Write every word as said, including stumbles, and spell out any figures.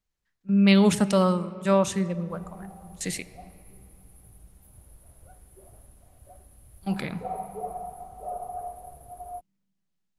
Me gusta todo. Yo soy de muy buen comer. Sí, sí. Ok.